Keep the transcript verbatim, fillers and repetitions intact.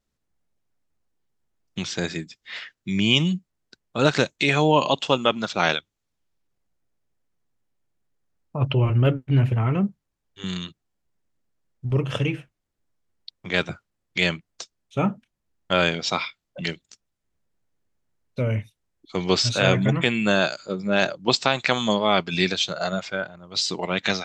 بص يا سيدي، مين اقول لك لا، ايه هو اطول مبنى في العالم؟ أطول مبنى في العالم؟ امم برج خليفة. جدع، جامد. صح؟ ايوه صح، جامد. طيب. طب بص، آه هسألك أنا. ممكن آه أنا- بص تعالى نكمل مع بعض بالليل، عشان انا فا انا بس ورايا كذا